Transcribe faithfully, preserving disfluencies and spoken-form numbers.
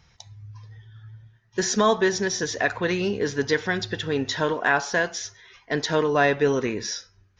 The small business's equity is the difference between total assets and total liabilities.